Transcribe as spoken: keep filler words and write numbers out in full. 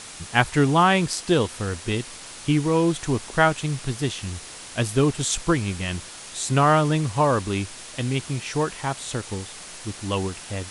After lying still for a bit, he rose to a crouching position, as though to spring again, snarling horribly and making short half circles with lowered head.